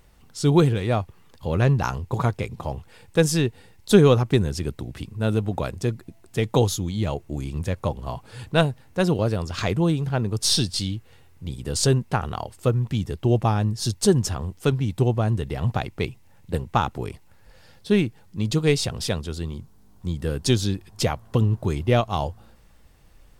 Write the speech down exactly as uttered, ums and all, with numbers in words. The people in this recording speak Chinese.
是为了要让人更加健康，但是最后它变成这个毒品。那这不管这这构书医药五营在讲哈，那但是我要讲是海洛因它能够刺激你的身大脑分泌的多巴胺是正常分泌多巴胺的两百倍，两百倍，所以你就可以想象，就是你你的就是假崩鬼料熬，